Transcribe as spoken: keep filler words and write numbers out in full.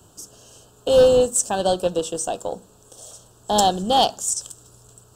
It's kind of like a vicious cycle. Um, next,